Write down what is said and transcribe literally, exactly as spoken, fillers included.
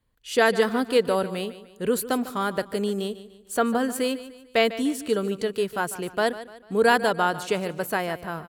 شاہجہاں کے دور میں رستم خاں دکنی نے سنبھل سے پینتیس کلومیٹر کے فاصلے پر مرادآباد شہر بسایا تھا ۔